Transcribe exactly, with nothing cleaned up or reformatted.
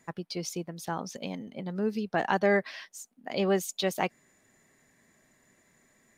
happy to see themselves in in a movie. But other, it was just I